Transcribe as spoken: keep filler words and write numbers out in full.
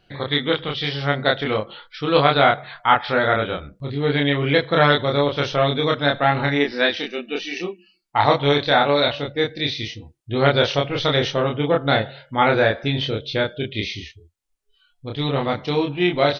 ক্ষতিগ্রস্ত শিশু সংখ্যা ছিল ষোলো হাজার আটশো এগারো জন। প্রতিবেদনে উল্লেখ করা হয়, গত বছর সড়ক দুর্ঘটনায় প্রাণ হারিয়েছে চারশো চোদ্দ শিশু, আহত হয়েছে আরও একশো তেত্রিশ শিশু। দু হাজার সতেরো সালে সড়ক দুর্ঘটনায় মারা যায় তিনশো ছিয়াত্তরটি শিশু। মতিউর রহমান চৌধুরী, ভয়েস